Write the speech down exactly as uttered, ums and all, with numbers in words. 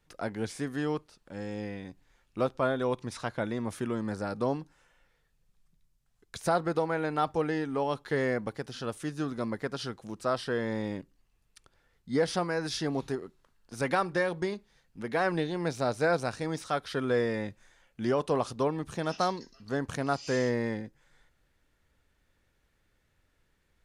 אגרסיביות, לא התפלא לראות משחק אלים אפילו עם איזה אדום. קצת בדומה לנפולי, לא רק בקטע של הפיזיות, גם בקטע של קבוצה שיש שם איזושהי מוטיב... זה גם דרבי, וגם הם נראים מזעזע, זה הכי משחק של להיות או לחדול מבחינתם, ומבחינת